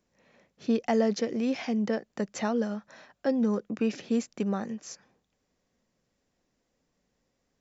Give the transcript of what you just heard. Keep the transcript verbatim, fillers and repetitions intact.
he allegedly handed the teller A note with his demands